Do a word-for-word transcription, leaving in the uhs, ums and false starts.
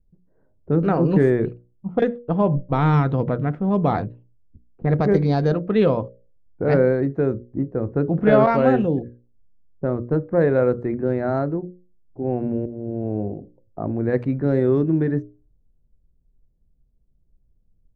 Tanto Não, não, porque, não foi roubado, roubado, mas foi roubado. Quem era pra ter porque ganhado era o Prior, né? é, então, então, tanto O pra Prior era a pra ele, Manu. então, tanto pra ele era ter ganhado, como a mulher que ganhou não merecia